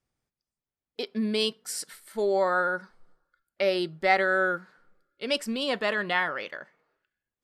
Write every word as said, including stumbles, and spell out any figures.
it makes for a better, it makes me a better narrator.